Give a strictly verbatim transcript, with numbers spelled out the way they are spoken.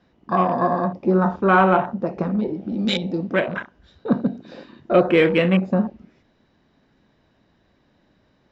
Oh, okay lah, flour lah that can make, be made into bread lah. Okay, okay, next one.